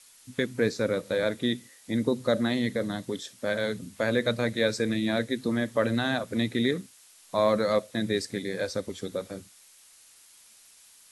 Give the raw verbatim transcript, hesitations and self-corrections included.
पे प्रेशर रहता है यार कि इनको करना ही है, करना है कुछ। पह, पहले का था कि ऐसे नहीं यार, कि तुम्हें पढ़ना है अपने के लिए और अपने देश के लिए, ऐसा कुछ होता था।